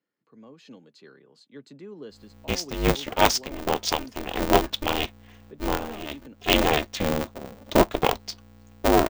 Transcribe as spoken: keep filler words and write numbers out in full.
Promotional materials. Your to-do list is always the user asking about something I want my, my email to talk about. Or